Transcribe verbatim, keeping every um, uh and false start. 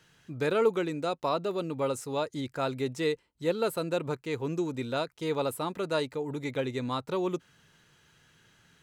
ಬೆರಳುಗಳಿಂದ ಪಾದವನ್ನು ಬಳಸುವ ಈ ಕಾಲ್ಗೆಜ್ಜೆ ಎಲ್ಲ ಸಂದರ್ಭಕ್ಕೆ ಹೊಂದುವುದಿಲ್ಲ ಕೇವಲ ಸಾಂಪ್ರದಾಯಿಕ ಉಡುಗೆಗಳಿಗೆ ಮಾತ್ರ ಒಲು